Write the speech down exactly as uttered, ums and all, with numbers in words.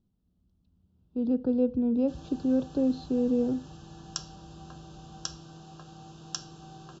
великолепный век четвертая серия